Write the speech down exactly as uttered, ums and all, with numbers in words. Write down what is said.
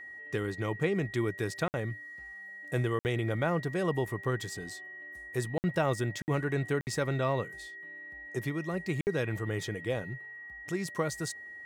There is no payment due at this time, and the remaining amount available for purchases is one thousand two hundred thirty-seven dollars. If you would like to hear that information again, please press the